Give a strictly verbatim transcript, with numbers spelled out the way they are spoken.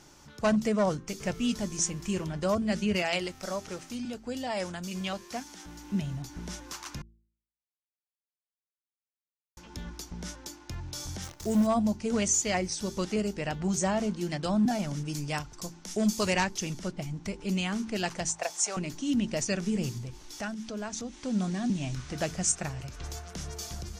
Quante volte capita di sentire una donna dire a il proprio figlio quella è una mignotta? Meno. Un uomo che U S ha il suo potere per abusare di una donna è un vigliacco, un poveraccio impotente e neanche la castrazione chimica servirebbe, tanto là sotto non ha niente da castrare.